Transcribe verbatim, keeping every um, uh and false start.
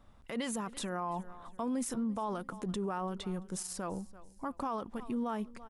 It is, after all, only symbolic of the duality of the soul, or call it what you like.